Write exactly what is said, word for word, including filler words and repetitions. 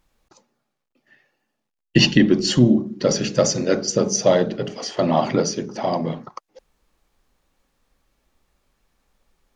Ich gebe zu, dass ich das in letzter Zeit etwas vernachlässigt habe.